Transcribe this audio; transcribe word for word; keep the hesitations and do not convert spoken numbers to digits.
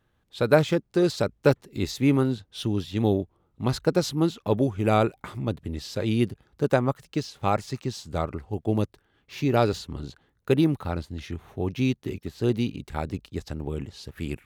سداہ شیتھ تہٕ ستتھ عیسوی منٛز سوٗزۍ یِمو مسقطس منٛز ابو ہلال احمد بن سعید تہٕ تمہِ وقتہٕ کِس فارس کِس دارالحکومت شیرازس منٛز کریم خانس نِش فوجی تہٕ اقتصٲدی اتحادٕک یژھن وٲلۍ سفیر۔